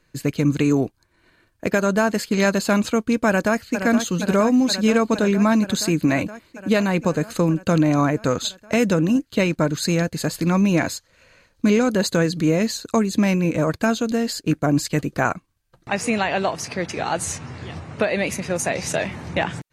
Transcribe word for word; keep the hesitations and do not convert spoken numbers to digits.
Δεκεμβρίου. Εκατοντάδες χιλιάδες άνθρωποι παρατάχθηκαν στους δρόμους γύρω από το λιμάνι του Σίδνεϊ για να υποδεχθούν το νέο έτος. Έντονη και η παρουσία της αστυνομίας. Μιλώντας στο Ες Μπι Ες, ορισμένοι εορτάζοντες είπαν σχετικά. I've seen like a lot of security guards, but it makes me feel safe, so yeah.